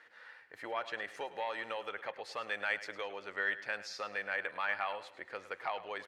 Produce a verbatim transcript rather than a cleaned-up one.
If you watch any football, you know that a couple Sunday nights ago was a very tense Sunday night at my house because the Cowboys